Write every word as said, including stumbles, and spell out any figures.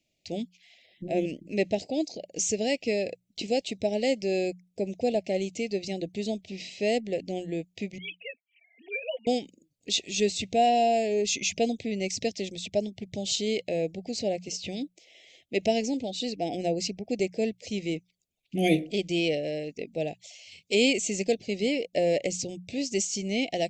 ton. Euh, Oui. mais par contre, c'est vrai que, tu vois, tu parlais de comme quoi la qualité devient de plus en plus faible dans le public. Bon, je, je suis pas, je, je suis pas non plus une experte et je me suis pas non plus penchée euh, beaucoup sur la question. Mais par exemple, en Suisse, ben, on a aussi beaucoup d'écoles privées Oui. et des, euh, des- voilà. Et ces écoles privées, euh, elles sont plus destinées à la